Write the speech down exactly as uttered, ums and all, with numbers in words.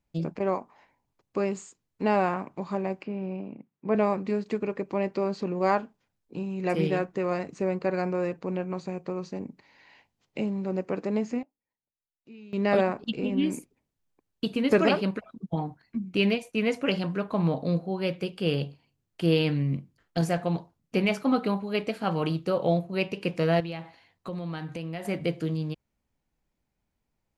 pero pues nada, ojalá que, bueno, Dios yo creo que pone todo en su lugar y la Sí, vida te va, se va encargando de ponernos a todos en, en donde pertenece. Y oye, nada, ¿y em, tienes, y tienes, por ¿perdón? ejemplo, como, tienes, tienes, por ejemplo, como un juguete que, que, mm, o sea, como, tenías como que un juguete favorito o un juguete que todavía como mantengas de, de tu niñez?